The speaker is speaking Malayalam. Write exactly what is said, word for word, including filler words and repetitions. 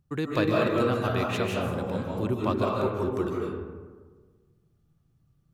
യുടെ പരിവർത്തന അപേക്ഷാ ഫോമിനൊപ്പം ഒരു പകർപ്പ് ഉൾപ്പെടുന്നു.